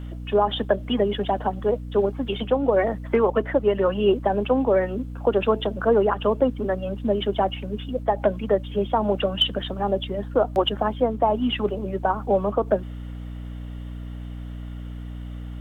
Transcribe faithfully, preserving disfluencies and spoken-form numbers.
主要是本地的艺术家团队。就我自己是中国人，所以我会特别留意咱们中国人或者说整个有亚洲背景的年轻的艺术家群体在本地的这些项目中是个什么样的角色。我就发现在艺术领域吧，我们和本